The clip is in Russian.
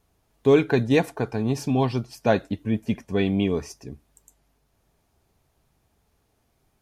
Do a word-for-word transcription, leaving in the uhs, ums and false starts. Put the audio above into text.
Только девка-то не сможет встать и прийти к твоей милости.